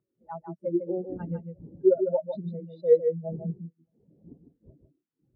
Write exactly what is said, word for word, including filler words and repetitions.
obviously we all kind of grew up watching those shows and wanting